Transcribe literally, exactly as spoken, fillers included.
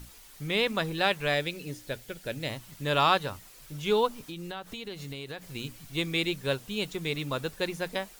में महिला driving instructor कन्नै नराज आं जे ओह् इन्ना धीरज नेईं रखदी जे मेरी गलतियें च मेरी मदद करी सकै।